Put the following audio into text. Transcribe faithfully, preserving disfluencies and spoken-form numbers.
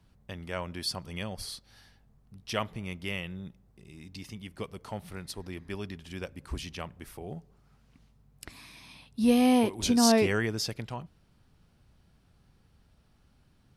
and go and do something else. Jumping again, do you think you've got the confidence or the ability to do that because you jumped before? Yeah. Was do you it know, scarier the second time?